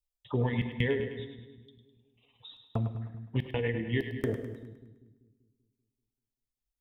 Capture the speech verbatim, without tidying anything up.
scoring areas. Um, we do that every year.